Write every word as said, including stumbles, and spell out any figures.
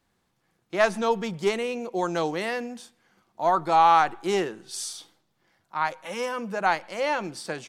He has no beginning or no end. Our God is. I am that I am, says